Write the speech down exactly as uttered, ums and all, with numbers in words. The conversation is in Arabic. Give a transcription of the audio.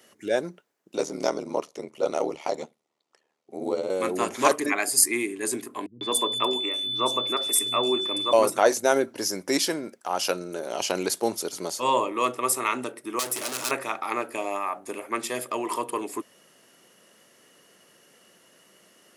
بلان، لازم نعمل ماركتنج بلان اول حاجه و... ما انت هتماركت على اساس ايه؟ لازم تبقى مظبط او يعني مظبط نفسك الاول كمظبط. اه انت عايز نعمل برزنتيشن عشان عشان السبونسرز مثلا. اه اللي هو انت مثلا عندك دلوقتي انا انا ك... انا كعبد الرحمن شايف اول خطوه المفروض